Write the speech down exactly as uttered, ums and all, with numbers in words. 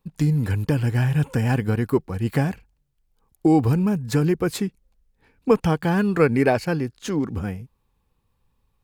तिन घन्टा लगाएर तयार गरेको परिकार ओभनमा जलेपछि म थकान र निराशाले चुर भएँ।